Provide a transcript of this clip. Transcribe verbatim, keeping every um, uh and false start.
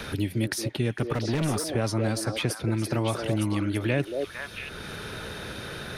В Мексике эта проблема, связанная с общественным здравоохранением, является...